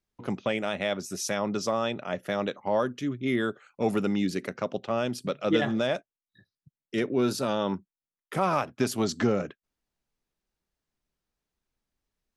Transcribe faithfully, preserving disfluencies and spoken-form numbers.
complaint I have is the sound design. I found it hard to hear over the music a couple times, but other yeah. than that, it was, um, God, this was good.